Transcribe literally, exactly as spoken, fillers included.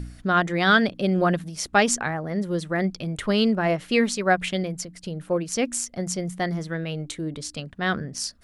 Madrian, in one of the Spice Islands, was rent in twain by a fierce eruption in sixteen forty-six, and since then has remained two distinct mountains.